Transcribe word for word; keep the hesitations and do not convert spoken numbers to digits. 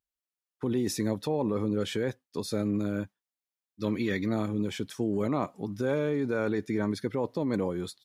på leasingavtal då, etthundratjugoett och sen eh, de egna etthundratjugotvåorna. Och det är ju det lite grann vi ska prata om idag just.